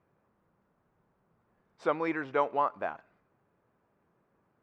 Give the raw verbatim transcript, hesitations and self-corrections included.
Some leaders don't want that.